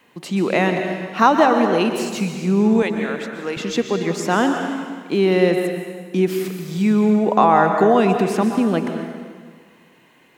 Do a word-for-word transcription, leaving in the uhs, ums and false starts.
to you. And how that relates to you and your relationship with your son is if you are going through something like